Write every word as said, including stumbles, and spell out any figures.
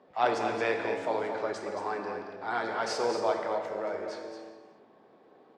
I was in the vehicle following closely behind him, and I, I saw the bike go off the road.